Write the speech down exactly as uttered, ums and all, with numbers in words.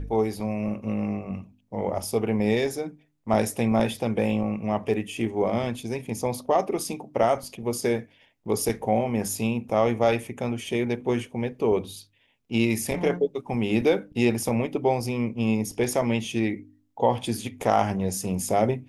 depois um, um- a sobremesa, mas tem mais também um, um aperitivo antes. Enfim, são uns quatro ou cinco pratos que você, você come assim e tal, e vai ficando cheio depois de comer todos. E sempre é pouca comida, e eles são muito bons em, em especialmente cortes de carne, assim, sabe?